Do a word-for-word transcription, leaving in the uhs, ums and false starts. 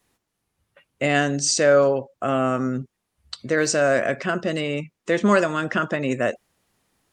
And so um, there's a, a company, there's more than one company that